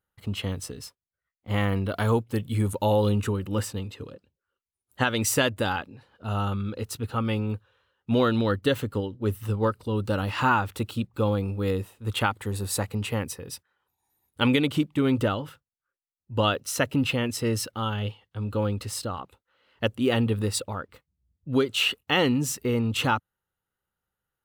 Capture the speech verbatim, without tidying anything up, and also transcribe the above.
second chances. And I hope that you've all enjoyed listening to it. Having said that, um, it's becoming more and more difficult with the workload that I have to keep going with the chapters of Second Chances. I'm going to keep doing Delve, but Second Chances I am going to stop at the end of this arc, which ends in chapter